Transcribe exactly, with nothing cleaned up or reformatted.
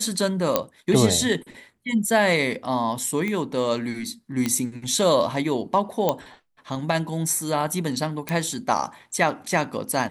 是真的，尤其对，是现在啊、呃所有的旅旅行社，还有包括航班公司啊，基本上都开始打价价格战。